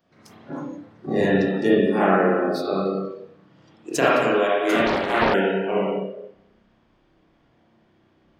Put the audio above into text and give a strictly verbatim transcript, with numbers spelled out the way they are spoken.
and didn't hire them. So it's out there like we haven't hired them.